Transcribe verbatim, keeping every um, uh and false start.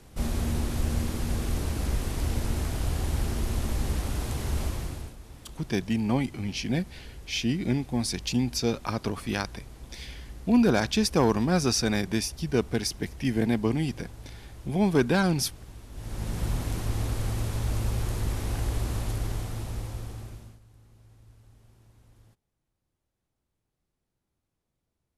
Scute din noi înșine și, în consecință, atrofiate. Undele acestea urmează să ne deschidă perspective nebănuite. Vom vedea în